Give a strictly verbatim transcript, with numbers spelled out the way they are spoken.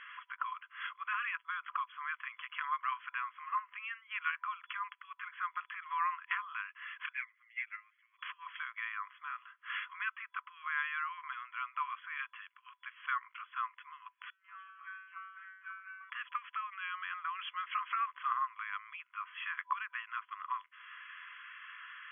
Mastercard. Och det här är ett budskap som jag tänker kan vara bra för den som antingen gillar guldkant på till exempel tillvaron eller för den som gillar att slå två flugor i en smäll. Om jag tittar på vad jag gör av med under en dag så är det typ åttiofem procent mat. Givet ofta undrar jag med en lunch, men framförallt så handlar jag middagskäk och det blir nästan allt.